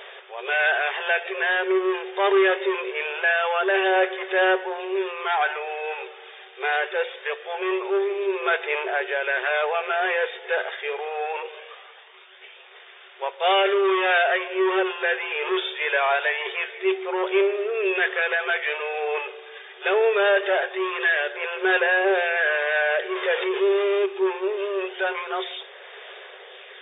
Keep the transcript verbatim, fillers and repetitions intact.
وما أهلكنا من قرية إلا ولها كتاب معلوم ما تسبق من أمة أجلها وما يستأخرون وقالوا يا أيها الذي نزل عليه الذكر إنك لمجنون لو ما تأتينا بالملائكة إن كنت من الصالحين